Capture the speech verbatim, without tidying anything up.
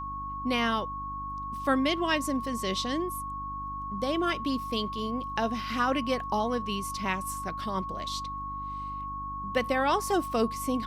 Now, for midwives and physicians, they might be thinking of how to get all of these tasks accomplished, but they're also focusing